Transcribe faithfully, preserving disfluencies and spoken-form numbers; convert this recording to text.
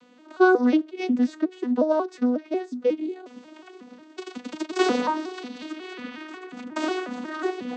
A link in description below to his video.